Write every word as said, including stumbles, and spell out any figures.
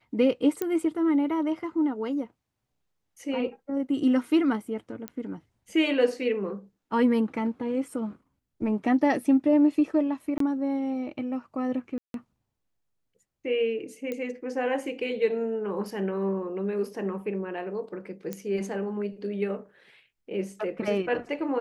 De eso, de cierta manera, dejas una huella ahí Sí, dentro de ti y lo firmas, ¿cierto? Lo firmas. sí, los firmo. Ay, me encanta eso. Me encanta, siempre me fijo en las firmas de, en los cuadros que veo. Sí, sí, sí, pues ahora sí que yo no, o sea, no, no me gusta no firmar algo porque pues si es algo muy tuyo, Los este, pues es créditos. parte como